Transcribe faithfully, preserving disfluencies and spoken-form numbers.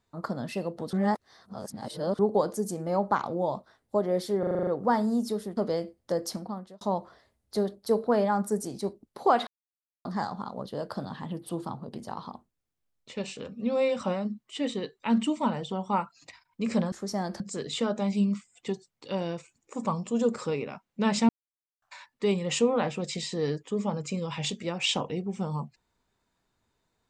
可能是一个普通人，呃，觉得如果自己没有把握，或者是万一就是特别的情况之后，就就会让自己就破产状态的话，我觉得可能还是租房会比较好。确实，因为好像确实按租房来说的话，你可能出现了只需要担心就呃付房租就可以了。那相对你的收入来说，其实租房的金额还是比较少的一部分哈。